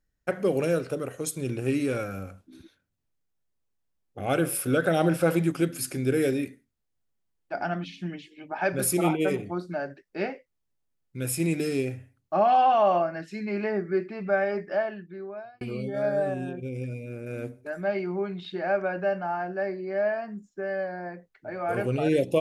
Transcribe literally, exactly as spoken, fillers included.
بحب اغنيه لتامر حسني اللي هي، عارف اللي كان عامل فيها فيديو كليب في اسكندريه دي؟ لا انا مش مش مش بحب ناسيني الصراحه تامر ليه، حسني قد ايه. ناسيني ليه. اه ناسيني ليه بتبعد قلبي وياك، وياك. ده ما يهونش ابدا عليا انساك. ايوه عارف اغنيه عارف.